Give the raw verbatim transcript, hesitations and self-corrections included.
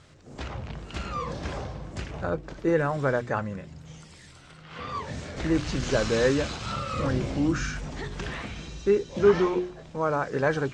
Hop, et là on va la terminer. Les petites abeilles, on les couche. Et le dos. Voilà, et là je récupère